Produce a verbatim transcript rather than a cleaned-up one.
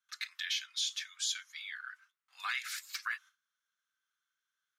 conditions too severe, life-threatening.